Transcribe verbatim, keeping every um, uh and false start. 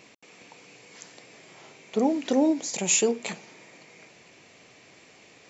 трум трум страшилки